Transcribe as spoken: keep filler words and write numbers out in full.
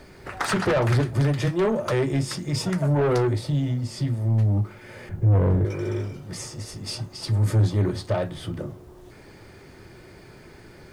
Super, vous êtes, vous êtes géniaux. Et, et, si, et si vous, euh, si, si vous, euh, si, si, si, si vous faisiez le stade soudain?